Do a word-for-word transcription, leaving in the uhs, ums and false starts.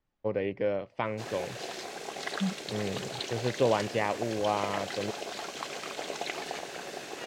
的一个放松，嗯，就是做完家务啊，整